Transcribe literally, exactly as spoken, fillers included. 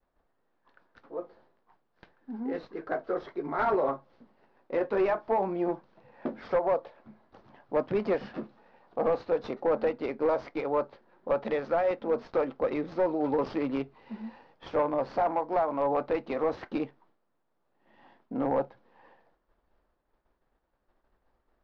Вот. Угу. Если картошки мало, это я помню, что вот, вот видишь, росточек, вот эти глазки вот отрезает вот столько, и в золу уложили, угу. Что оно самое главное, вот эти ростки. Ну вот.